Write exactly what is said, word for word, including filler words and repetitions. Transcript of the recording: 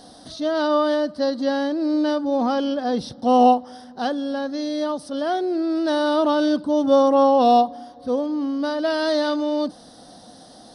ويتجنبها الأشقى الذي يصلى النار الكبرى ثم لا يموت